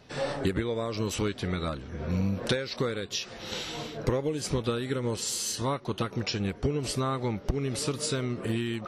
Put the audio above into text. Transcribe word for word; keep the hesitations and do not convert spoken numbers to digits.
je bilo važno osvojiti medalju. Teško je reći. Probali smo da igramo svako takmičenje punom snagom, punim srcem i